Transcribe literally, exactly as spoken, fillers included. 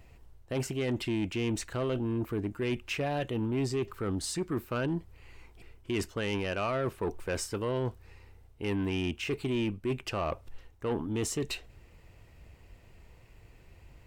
Thanks again to James Cullinan for the great chat and music from Superfun. He is playing at our folk festival in the Chickadee Big Top. Don't miss it.